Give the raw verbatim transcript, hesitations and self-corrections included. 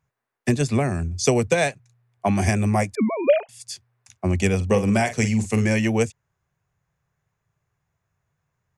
and just learn. So with that, I'm going to hand the mic to my left. I'm going to get us Brother Mac, who you familiar with.